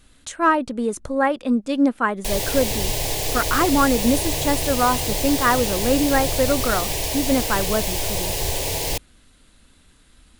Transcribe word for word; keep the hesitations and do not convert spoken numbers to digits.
tried to be as polite and dignified as I could be, for I wanted Missus Chester Ross to think I was a ladylike little girl, even if I wasn't pretty.